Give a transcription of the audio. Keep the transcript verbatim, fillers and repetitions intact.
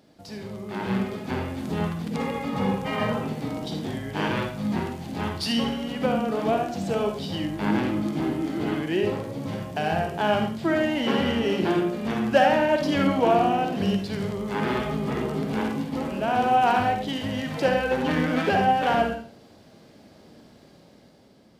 G-Bone, watch you so cute. I'm praying that you want me to. Now I keep telling you that I